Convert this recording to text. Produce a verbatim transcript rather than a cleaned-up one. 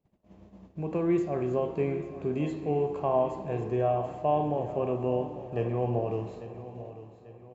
Motorists are resorting to these old cars as they are far more affordable than newer models